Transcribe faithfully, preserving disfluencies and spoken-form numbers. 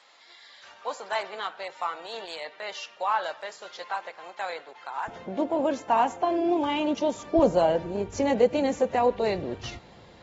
Poți să dai vina pe familie, pe școală, pe societate, că nu te-au educat. După vârsta asta nu mai ai nicio scuză. Ține de tine să te autoeduci.